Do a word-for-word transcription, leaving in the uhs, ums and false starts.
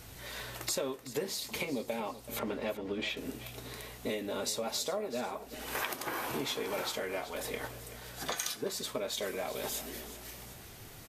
So this came about from an evolution. And uh, so I started out, let me show you what I started out with here. This is what I started out with.